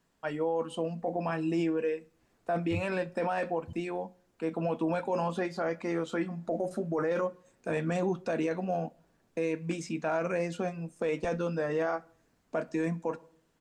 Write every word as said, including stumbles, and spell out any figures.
mayor, son un poco más libres. También en el tema deportivo, que como tú me conoces y sabes que yo soy un poco futbolero, también me gustaría como eh, visitar eso en fechas donde haya partidos importantes